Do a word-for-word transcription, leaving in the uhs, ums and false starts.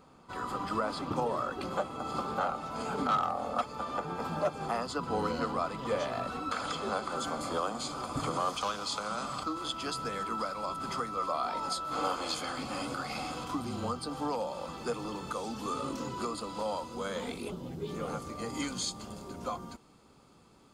From Jurassic Park. As a boring, neurotic dad. See, that hurts my feelings. Did your mom tell you to say that? Who's just there to rattle off the trailer lines. Mommy's very angry. Proving once and for all that a little Goldblum goes a long way. You don't have to get used to Doctor